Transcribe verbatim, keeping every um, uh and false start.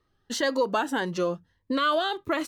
Olusegun Obasanjo na one president